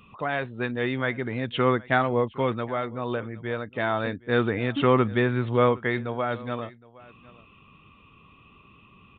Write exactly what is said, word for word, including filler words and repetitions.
classes in there. You might get an intro to accounting. Well, of course, nobody's gonna let me be an accountant. There's an intro to business. Well, okay, nobody's gonna.